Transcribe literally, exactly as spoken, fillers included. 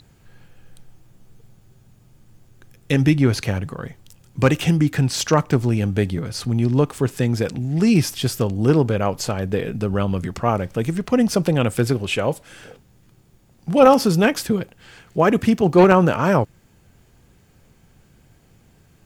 ambiguous category, but it can be constructively ambiguous when you look for things at least just a little bit outside the, the realm of your product. Like if you're putting something on a physical shelf, what else is next to it? Why do people go down the aisle